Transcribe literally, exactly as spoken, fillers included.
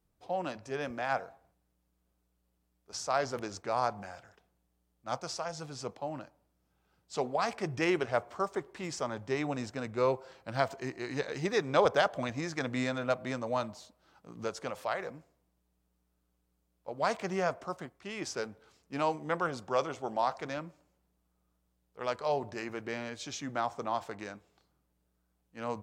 opponent didn't matter. The size of his God mattered, not the size of his opponent. So why could David have perfect peace on a day when he's going to go and have to, he, he didn't know at that point he's going to be ended up being the one that's going to fight him. But why could he have perfect peace? And, you know, remember his brothers were mocking him? They're like, oh, David, man, it's just you mouthing off again. You know,